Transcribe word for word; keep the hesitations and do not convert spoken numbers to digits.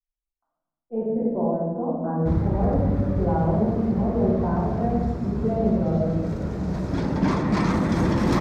È sepolto al Forest Lawn Memorial Park di Plainview.